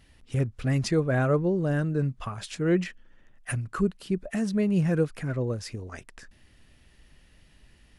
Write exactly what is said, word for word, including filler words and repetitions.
He had plenty of arable land and pasturage, and could keep as many head of cattle as he liked.